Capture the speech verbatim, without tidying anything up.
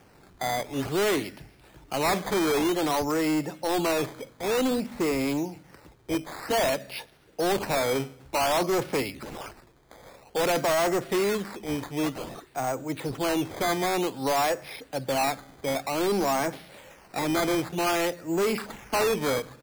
uh, is read. I love to read, and I'll read almost anything except autobiographies. Autobiographies is which, uh, which is when someone writes about their own life, and that is my least favourite